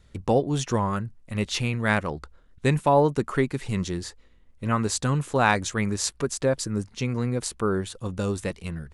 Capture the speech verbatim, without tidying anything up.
A bolt was drawn, and a chain rattled. Then followed the creak of hinges, and on the stone flags rang the footsteps and the jingling of spurs of those that entered.